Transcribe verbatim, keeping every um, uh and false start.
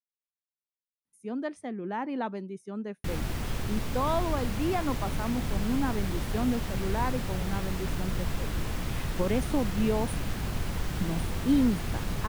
Del celular y la bendición de Facebook. Y todo el día nos pasamos con una bendición del celular y con una bendición de Facebook. Por eso Dios nos insta